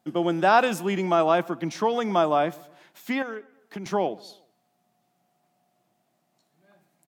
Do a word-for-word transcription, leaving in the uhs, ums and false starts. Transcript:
But when that is leading my life or controlling my life, fear controls.